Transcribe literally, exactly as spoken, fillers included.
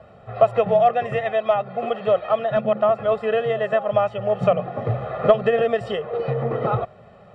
parce que bon organiser événement bu mu di doon am na importance mais aussi relayer les informations moom solo donc di leen remercier